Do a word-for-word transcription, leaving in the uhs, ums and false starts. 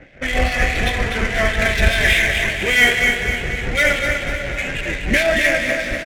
We're, we're millions